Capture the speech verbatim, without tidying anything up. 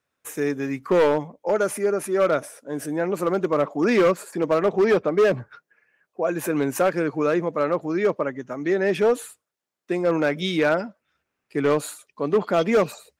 se dedicó horas y horas y horas a enseñar no solamente para judíos, sino para no judíos también. ¿Cuál es el mensaje del judaísmo para no judíos? Para que también ellos tengan una guía que los conduzca a Dios.